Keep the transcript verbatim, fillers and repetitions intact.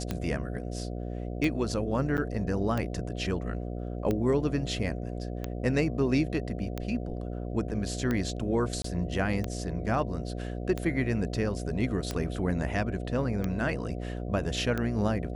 of the emigrants. It was a wonder and delight to the children, a world of enchantment, and they believed it to be peopled with the mysterious dwarfs and giants and goblins that figured in the tales the Negro slaves were in the habit of telling them nightly by the shuddering light of